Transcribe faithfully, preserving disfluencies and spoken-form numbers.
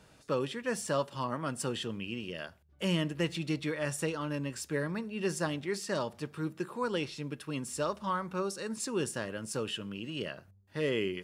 exposure to self-harm on social media, and that you did your essay on an experiment you designed yourself to prove the correlation between self-harm posts and suicide on social media. Hey,